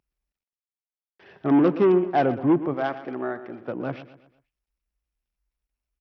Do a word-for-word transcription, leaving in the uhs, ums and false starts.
I'm looking at a group of African Americans that left